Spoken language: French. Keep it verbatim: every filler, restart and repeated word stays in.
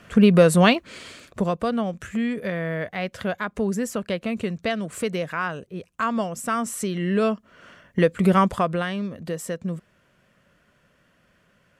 tous les besoins. Il ne pourra pas non plus euh, être apposé sur quelqu'un qui a une peine au fédéral. Et à mon sens, c'est là le plus grand problème de cette nouvelle.